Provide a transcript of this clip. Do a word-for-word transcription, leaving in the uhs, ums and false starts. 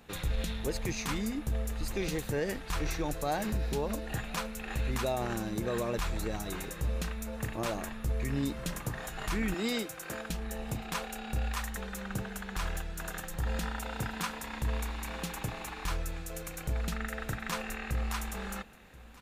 Où est-ce que je suis, qu'est-ce que j'ai fait, est-ce que je suis en panne ou quoi. Il va, il va voir la fusée arriver. Voilà, puni, puni.